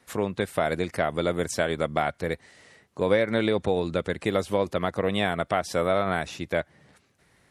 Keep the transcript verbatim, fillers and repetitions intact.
fronte e fare del C A V l'avversario da battere. Governo e Leopolda, perché la svolta macroniana passa dalla nascita